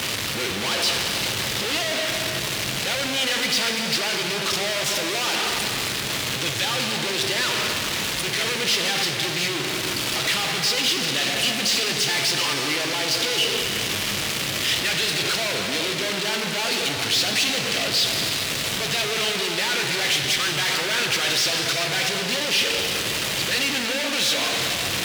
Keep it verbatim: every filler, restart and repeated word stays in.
Wait, what? Yeah. That would mean every time you drive a new car off the lot, the value goes down. The government should have to give you a compensation for that, even if it's going to tax it on realized gain. Now, does the car really go down in value? In perception, it does. But that would only matter if you actually turn back around and try to sell the car back to the dealership. And even more bizarre,